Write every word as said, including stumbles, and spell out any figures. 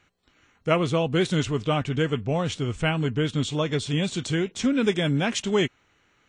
That was All Business with Doctor David Borst of the Family Business Legacy Institute. Tune in again next week.